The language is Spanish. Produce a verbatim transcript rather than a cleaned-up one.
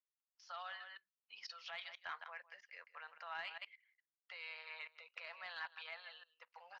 sol y sus rayos tan fuertes que de pronto hay, te, te quemen la piel, te pongas